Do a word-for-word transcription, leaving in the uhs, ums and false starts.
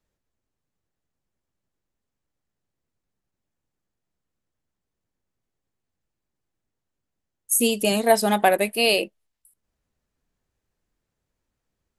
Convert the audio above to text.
Sí, tienes razón, aparte que